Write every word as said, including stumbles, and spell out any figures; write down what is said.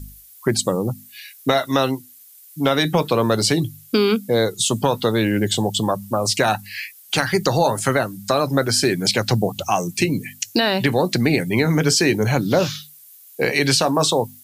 skitspännande. Men, men när vi pratar om medicin mm. eh, så pratar vi ju liksom också om att man ska kanske inte ha en förväntan att medicinen ska ta bort allting. Nej. Det var inte meningen med medicinen heller. Eh, är det samma sak